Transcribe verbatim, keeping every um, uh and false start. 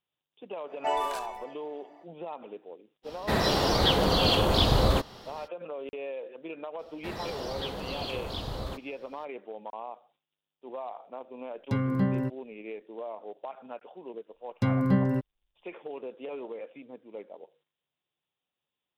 ဖြစ်တော့ကျွန်တော်ကဘလို့ဦးစားမလဲပေါ့လေကျွန်တော်ဒါတက်မလို့ရဲ့ပြီးတော့နောက်ကသူရေးထားတဲ့ဝေါ်လေးတင်ရတဲ့မီဒီယာသမားတွေပေါ်မှာသူကနောက်သူနဲ့အကျိုးပေးပို့နေတဲ့သူကဟို partner တစ်ခုလိုပဲ support ထားတာ stakeholder တယောက်လိုပဲအစီအမံပြုလိုက်တာပေါ့